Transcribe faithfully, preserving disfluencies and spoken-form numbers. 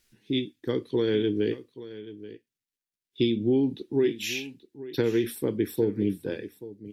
he calculated it. He would reach Tarifa before midday.